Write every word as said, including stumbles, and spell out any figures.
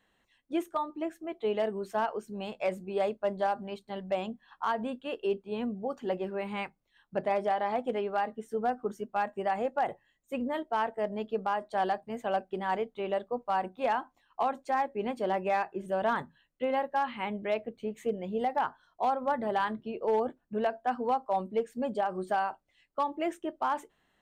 जिस कॉम्प्लेक्स में ट्रेलर घुसा उसमें S B I, Punjab national bank आदि के ए टी एम बूथ लगे हुए हैं। बताया जा रहा है कि रविवार की सुबह खुर्सीपार तिराहे पर सिग्नल पार करने के बाद चालक ने सड़क किनारे ट्रेलर को पार किया और चाय पीने चला गया। इस दौरान ट्रेलर का हैंड ब्रेक ठीक से नहीं लगा और वह ढलान की ओर ढुलकता हुआ कॉम्प्लेक्स में जा घुसा। कॉम्प्लेक्स के पास